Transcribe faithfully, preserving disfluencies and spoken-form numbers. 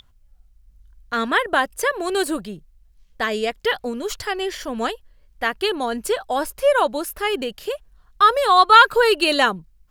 আমার বাচ্চা মনোযোগী, তাই একটা অনুষ্ঠানের সময় তাকে মঞ্চে অস্থির অবস্থায় দেখে আমি অবাক হয়ে গেলাম!